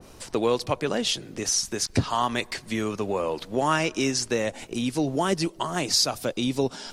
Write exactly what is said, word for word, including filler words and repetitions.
for the world's population, this, this karmic view of the world. Why is there evil? Why do I suffer evil?